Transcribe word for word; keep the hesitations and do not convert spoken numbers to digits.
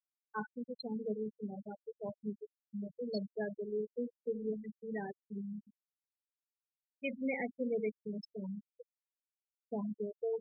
आपने जो सॉन्ग ज़रूर सुना होगा, आपको पॉप म्यूज़िक पसंद है तो लग जा गले, तो इसके लिए हँसी रात की कितने अच्छे लिरिक्स हैं सॉन्ग सॉन्ग के। तो